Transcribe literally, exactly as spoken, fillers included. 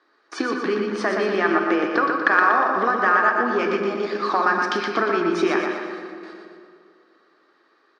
Cilj princa Vilijama petog kao vladara Ujedinjenih holandskih provincija.